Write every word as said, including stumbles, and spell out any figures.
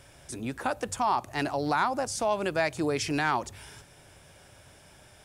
You cut the top and allow that solvent evacuation out.